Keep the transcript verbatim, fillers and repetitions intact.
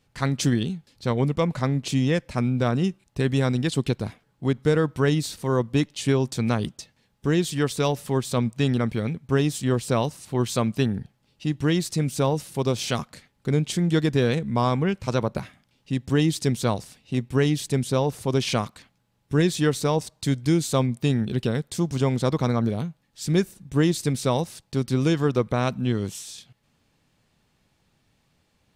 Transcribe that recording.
강추위. 자, 오늘 밤 강추위에 단단히 대비하는 게 좋겠다. We'd better brace for a big chill tonight. Brace yourself for something 이란 표현. Brace yourself for something. He braced himself for the shock. 그는 충격에 대해 마음을 다잡았다. He braced himself. He braced himself for the shock. Brace yourself to do something. 이렇게 to 부정사도 가능합니다. Smith braced himself to deliver the bad news.